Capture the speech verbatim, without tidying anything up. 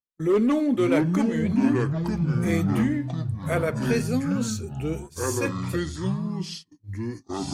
Le nom de la commune, de la commune est dû à la présence de sept